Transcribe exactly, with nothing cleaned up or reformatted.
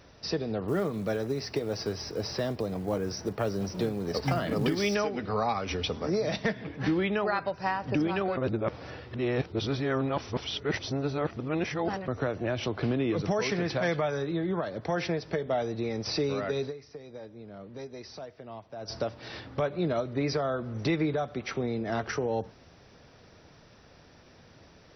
sit in the room, but at least give us a, a sampling of what is the president's doing with his time. At do we know in the garage or something? Yeah. Do we know? Grapple path. Do we know what? This is here enough of suspicion deserved for the show. Democratic National Committee is a portion is paid by the. You're, you're right. A portion is paid by the D N C. They they say that you know they they siphon off that stuff, but you know these are divvied up between actual